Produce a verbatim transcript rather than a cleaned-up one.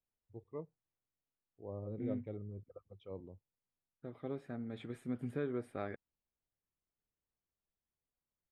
بكرة، وهنرجع امم. نكلم الكلام إن شاء الله. طب خلاص يا عم ماشي، بس ما تنساش بس.